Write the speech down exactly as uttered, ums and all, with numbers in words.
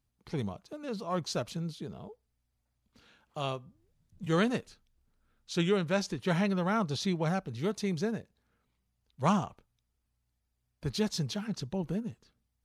pretty much. And there's are exceptions, you know. Uh, you're in it. So you're invested. You're hanging around to see what happens. Your team's in it. Rob, the Jets and Giants are both in it.